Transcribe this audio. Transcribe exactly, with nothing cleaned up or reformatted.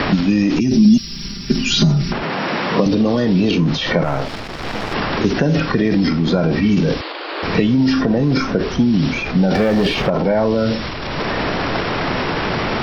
de hedonismo e sedução, quando não é mesmo descarado. De tanto querermos gozar a vida, caímos que nem os patinhos na velha esparrela